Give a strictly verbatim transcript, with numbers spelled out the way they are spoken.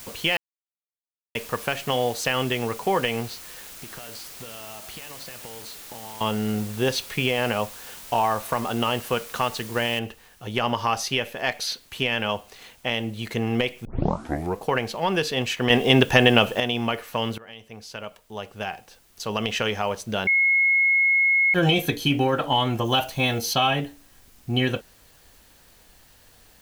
piano, make professional sounding recordings, because the piano samples on this piano are from a nine foot concert grand a Yamaha C F X piano, and you can make recordings on this instrument independent of any microphones or anything set up like that. So let me show you how it's done. Underneath the keyboard on the left hand side, near the